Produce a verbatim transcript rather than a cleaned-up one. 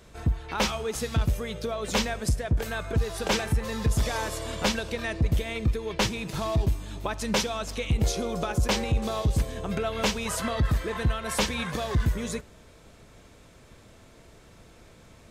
I always hit my free throws, you never stepping up, but it's a blessing in disguise. I'm looking at the game through a peephole, watching jaws getting chewed by some Nemos. I'm blowing weed smoke, living on a speedboat, music